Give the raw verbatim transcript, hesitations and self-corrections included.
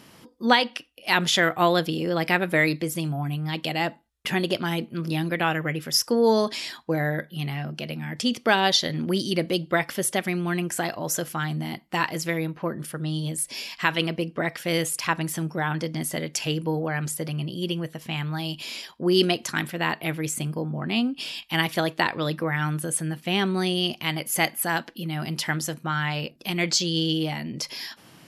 like I'm sure all of you, like I have a very busy morning. I get up trying to get my younger daughter ready for school. We're, you know, getting our teeth brushed, and we eat a big breakfast every morning because I also find that that is very important for me, is having a big breakfast, having some groundedness at a table where I'm sitting and eating with the family. We make time for that every single morning. And I feel like that really grounds us in the family, and it sets up, you know, in terms of my energy and